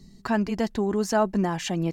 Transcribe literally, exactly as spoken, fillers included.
kandidaturu za obnašanje